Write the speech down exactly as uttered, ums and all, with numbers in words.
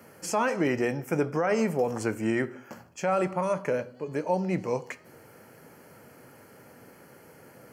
Sight reading, for the brave ones of you, Charlie Parker, but the Omnibook.